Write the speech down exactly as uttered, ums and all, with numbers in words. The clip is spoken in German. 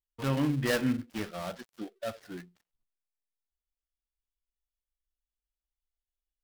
Forderungen werden geradezu erfüllt.